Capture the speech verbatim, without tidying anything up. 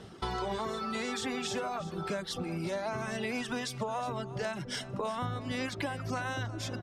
Помнишь еще, как смеялись без повода? Помнишь, как раньше